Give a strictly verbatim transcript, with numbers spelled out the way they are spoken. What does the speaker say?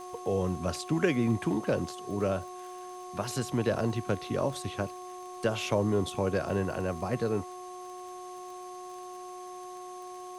Und was du dagegen tun kannst oder was es mit der Antipathie auf sich hat, das schauen wir uns heute an in einer weiteren